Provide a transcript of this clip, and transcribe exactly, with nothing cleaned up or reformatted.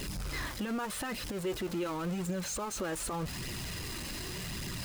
Le massacre des étudiants en mille neuf cent soixante.